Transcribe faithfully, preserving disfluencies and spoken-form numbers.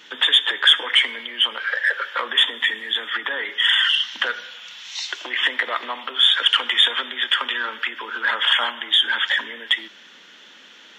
statistics, watching the news on or listening to the news every day, that we think about numbers of twenty-seven. These are twenty-seven people who have families, who have communities.